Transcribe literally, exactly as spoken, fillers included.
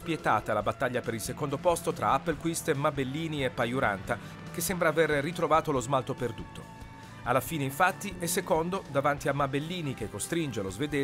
spietata la battaglia per il secondo posto tra Appelquist, Mabellini e Paiuranta, che sembra aver ritrovato lo smalto perduto. Alla fine, infatti, è secondo davanti a Mabellini, che costringe lo svedese